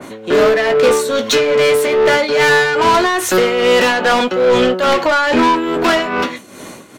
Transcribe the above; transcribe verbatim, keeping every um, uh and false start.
E ora che succede se tagliamo la sfera da un punto qualunque?